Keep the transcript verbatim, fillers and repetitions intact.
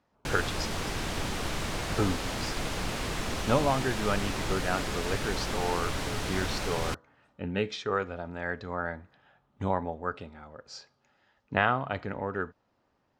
purchase booze. No longer do I need to go down to the liquor store or the beer store and make sure that I'm there during normal working hours. Now I can order